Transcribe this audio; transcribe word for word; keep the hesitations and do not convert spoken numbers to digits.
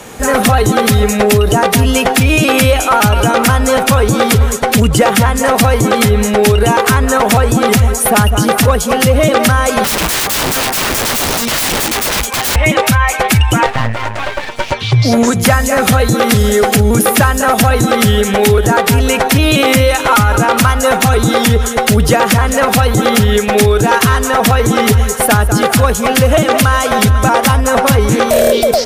होई मोरा दिल के अरमान होई उजहान होई मोरा आन होई साची कहिले माई उजान होई उसान होई मोरा दिल के अरमान होई उजहान होई मोरा आन होई साची कहिले माई पारान होई।